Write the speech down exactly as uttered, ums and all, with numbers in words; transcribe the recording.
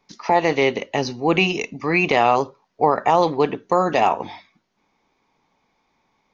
He is credited as Woody Bredell or Elwood Burdell.